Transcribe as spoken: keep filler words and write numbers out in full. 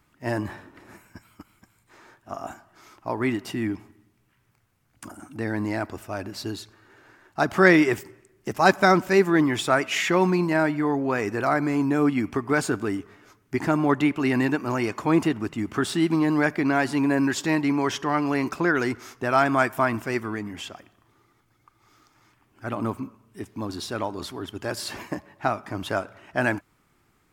And uh, I'll read it to you uh, there in the Amplified. It says, I pray, if if I found favor in your sight, show me now your way, that I may know you progressively, become more deeply and intimately acquainted with you, perceiving and recognizing and understanding more strongly and clearly, that I might find favor in your sight. I don't know if, if Moses said all those words, but that's how it comes out. And I'm